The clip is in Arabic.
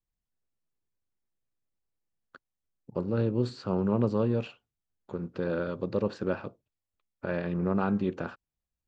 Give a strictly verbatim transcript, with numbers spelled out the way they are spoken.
والله بص، هو من وانا صغير كنت آه، بتدرب سباحة. يعني من وانا عندي بتاع